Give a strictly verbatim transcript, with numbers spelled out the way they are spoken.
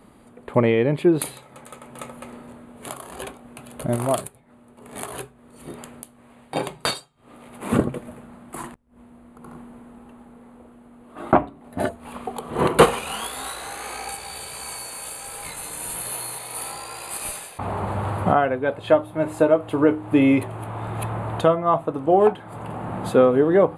twenty-eight inches, and mark. Alright, I've got the Shopsmith set up to rip the tongue off of the board, so here we go.